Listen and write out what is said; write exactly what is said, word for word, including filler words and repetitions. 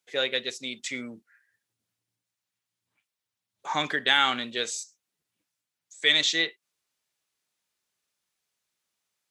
feel like I just need to hunker down and just finish it